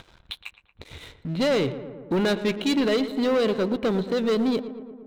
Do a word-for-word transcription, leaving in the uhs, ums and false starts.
Je, unafikiri Rais Yoweri Kaguta Museveni